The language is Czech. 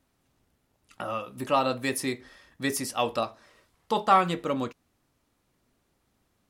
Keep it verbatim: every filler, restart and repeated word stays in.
vykládat věci, věci z auta. Totálně promoč.